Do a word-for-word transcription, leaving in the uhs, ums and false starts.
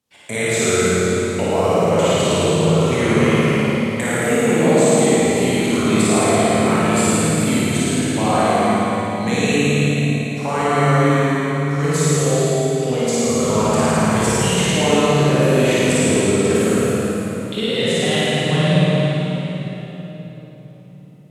answered a lot of the questions a little more clearly. And I think we also get confused, or at least I do. I'm easily confused by main, primary, principal points of contact, because each one, the definition is a little bit different. It is. And when